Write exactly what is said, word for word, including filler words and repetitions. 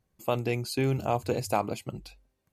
funding soon after establishment.